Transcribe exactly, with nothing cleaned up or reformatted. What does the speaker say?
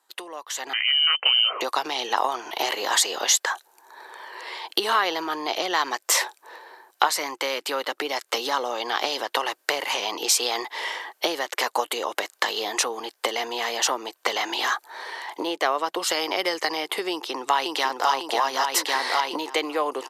tuloksena, joka meillä on eri asioista. Ihailemanne elämät, asenteet, joita pidätte jaloina, eivät ole perheenisien, eivätkä kotiopettajien suunnittelemia ja sommittelemia. Niitä ovat usein edeltäneet hyvinkin vaikeat vaikeat, niiden joudut